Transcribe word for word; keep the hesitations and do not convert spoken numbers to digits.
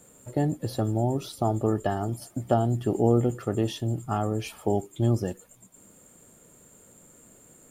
The second is a more sombre dance done to older tradition Irish folk music.